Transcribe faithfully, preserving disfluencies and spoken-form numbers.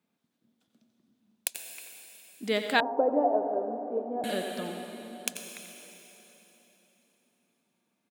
Ɖeka kpe ɖe eve ŋutie nye etɔ̃.